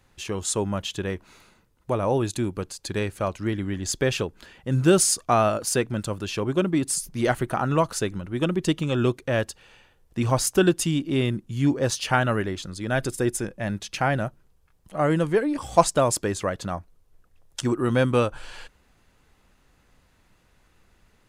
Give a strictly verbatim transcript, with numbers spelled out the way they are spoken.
show so much today. Well, I always do, but today felt really, really special. In this uh, segment of the show, we're going to be, it's the Africa Unlocked segment. We're going to be taking a look at the hostility in U S China relations. The United States and China are in a very hostile space right now. You would remember